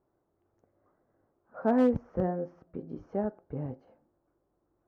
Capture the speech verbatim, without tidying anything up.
хайсенс пятьдесят пять